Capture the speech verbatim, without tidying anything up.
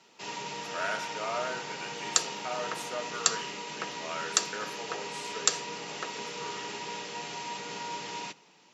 Crash dive in a diesel-powered submarine requires careful illustration of the crew.